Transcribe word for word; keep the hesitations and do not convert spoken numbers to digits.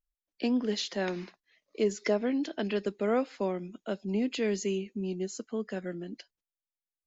Englishtown is governed under the Borough form of New Jersey municipal government.